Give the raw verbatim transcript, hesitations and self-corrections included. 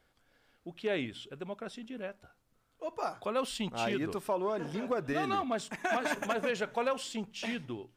O que é isso? É democracia indireta. Opa! Qual é o sentido? Aí tu falou a língua dele. Não, não, mas, mas, mas veja, qual é o sentido